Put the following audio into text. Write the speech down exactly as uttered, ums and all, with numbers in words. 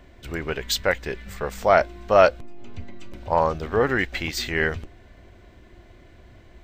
as we would expect it for a flat. But on the rotary piece here,